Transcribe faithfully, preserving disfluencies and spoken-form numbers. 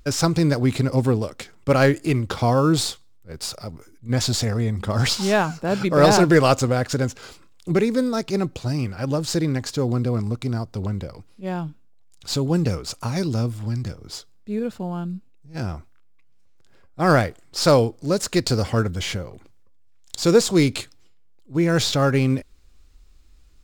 something that we can overlook. But I, in cars, it's uh, necessary in cars. Yeah, that'd be or bad. Or else there'd be lots of accidents. But even like in a plane, I love sitting next to a window and looking out the window. Yeah. So windows, I love windows. Beautiful one. Yeah. All right. So let's get to the heart of the show. So this week we are starting